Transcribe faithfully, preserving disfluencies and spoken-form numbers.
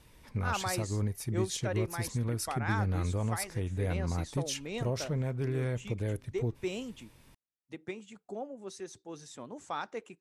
Naši sagovornici bit svjedoci Smilevski, Biljana Andonovska i Dejan Matić. Prošle nedelje po deveti put. Depende de como você se posiciona. O fato é que